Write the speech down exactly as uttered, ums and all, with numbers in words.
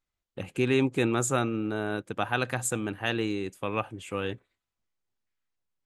احكي لي، يمكن مثلا آه، تبقى حالك احسن من حالي، تفرحني شوية.